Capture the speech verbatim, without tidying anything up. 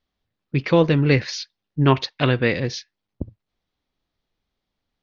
We call them lifts, not elevators.